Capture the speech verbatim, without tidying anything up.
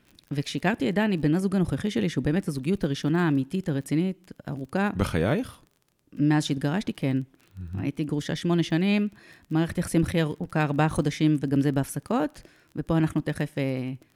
וכשהכרתי את דני, בן הזוג הנוכחי שלי, שהוא באמת הזוגיות הראשונה, האמיתית, הרצינית, ארוכה. בחייך? מאז שהתגרשתי, כן. הייתי גרושה שמונה שנים, מערכת יחסים הכי ארוכה ארבעה חודשים, וגם זה בהפסקות, ופה אנחנו תכף